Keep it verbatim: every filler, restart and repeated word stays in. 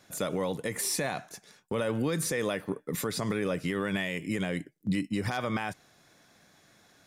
that world, except what I would say, like for somebody like you, Renee, you know, you, you have a master